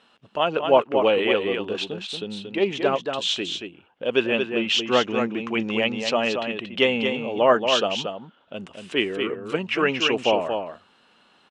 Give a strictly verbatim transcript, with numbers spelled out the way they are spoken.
The pilot walked away a little distance and gazed out to sea, evidently struggling between the anxiety to gain a large sum and the fear of venturing so far.